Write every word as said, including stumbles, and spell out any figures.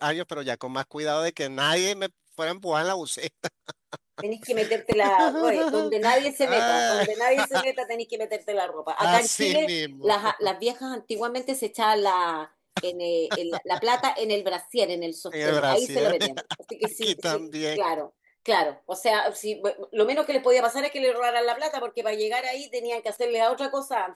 años, pero ya con más cuidado de que nadie me fuera a empujar en la buceta. Tenés que meterte la oye, donde nadie se meta, donde nadie se meta tenés que meterte la ropa. Acá Así en Chile las, las viejas antiguamente se echaban la, en, eh, en la, la plata en el brasier, en el sostén, el ahí se lo metían. Así que sí, también. Sí, claro, claro. O sea, si, lo menos que les podía pasar es que le robaran la plata, porque para llegar ahí tenían que hacerle a otra cosa.